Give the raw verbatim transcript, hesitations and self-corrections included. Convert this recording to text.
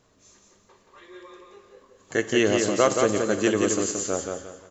какие государства не входили в ссср?